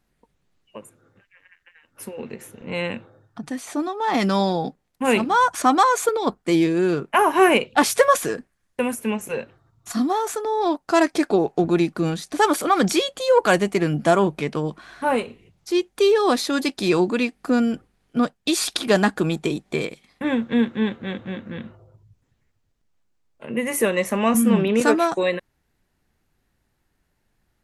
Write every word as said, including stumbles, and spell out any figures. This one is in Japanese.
そうですね。私、その前の、はい。サマー、サマースノーっていう、あ、はい。あ、知ってます？知ってます、知ってます。サマースノーから結構小栗くんして、多分そのまま ジーティーオー から出てるんだろうけど、はい。ジーティーオー は正直小栗くんの意識がなく見ていて、うんうんうんうんうんうん。あれですよね、サマースのうん、耳サマ、が聞こえない。